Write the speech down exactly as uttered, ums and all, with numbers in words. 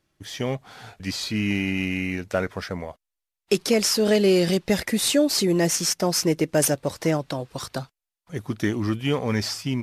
d'ici dans les prochains mois. Et quelles seraient les répercussions si une assistance n'était pas apportée en temps opportun? Écoutez, aujourd'hui, on estime